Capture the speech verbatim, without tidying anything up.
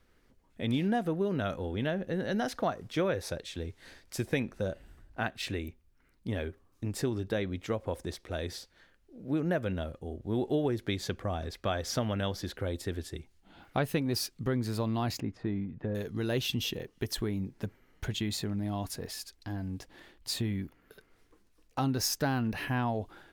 And you never will know it all, you know, and, and that's quite joyous, actually, to think that actually, you know, until the day we drop off this place, we'll never know it all. We'll always be surprised by someone else's creativity. I think this brings us on nicely to the relationship between the producer and the artist, and to understand how